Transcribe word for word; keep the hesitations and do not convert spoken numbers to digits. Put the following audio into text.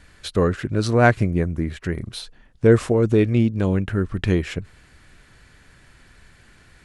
Distortion is lacking in these dreams, therefore they need no interpretation.